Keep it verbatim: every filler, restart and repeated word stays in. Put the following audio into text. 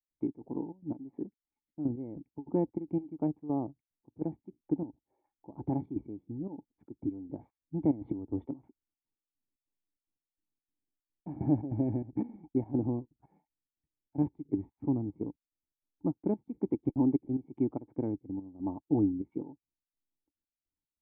っていうところなんです。なので、僕がやってる研究開発は、プラスチックのこう新しい製品を作って世に出すみたいな仕事をしてます。いや、あの、プラスチックです。そうなんですよ。まあ、プラスチックって基本的に石油から作られているものがまあ多いんですよ。